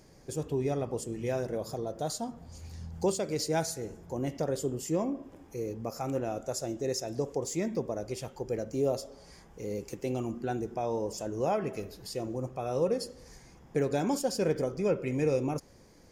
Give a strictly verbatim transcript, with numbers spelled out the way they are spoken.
Empezó a estudiar la posibilidad de rebajar la tasa, cosa que se hace con esta resolución, eh, bajando la tasa de interés al dos por ciento para aquellas cooperativas eh, que tengan un plan de pago saludable, que sean buenos pagadores, pero que además se hace retroactivo al primero de marzo.